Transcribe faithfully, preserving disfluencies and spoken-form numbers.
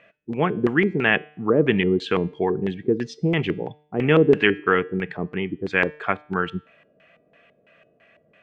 One, the reason that revenue is so important is because it's tangible. I know that there's growth in the company because I have customers and